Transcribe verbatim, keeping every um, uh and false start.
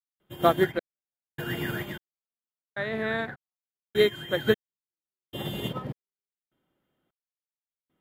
काफ़ी आए हैं। ये एक स्पेशल